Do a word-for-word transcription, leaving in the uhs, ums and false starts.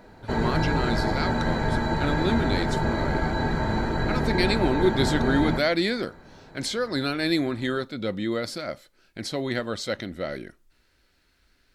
homogenizes outcomes and eliminates variety. I don't think anyone would disagree with that either, and certainly not anyone here at the W S F. And so we have our second value.